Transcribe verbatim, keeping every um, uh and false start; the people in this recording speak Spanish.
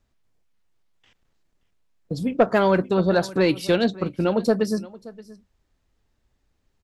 Es muy bacano ver todo eso, las predicciones, porque uno muchas veces